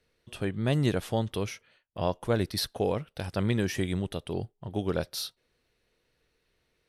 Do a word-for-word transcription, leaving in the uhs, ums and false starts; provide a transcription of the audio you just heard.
hogy mennyire fontos a quality score, tehát a minőségi mutató a Google Ads